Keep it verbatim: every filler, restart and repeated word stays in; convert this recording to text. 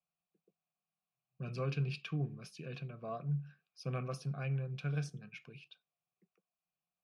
Man sollte nicht tun, was die Eltern erwarten, sondern was den eigenen Interessen entspricht.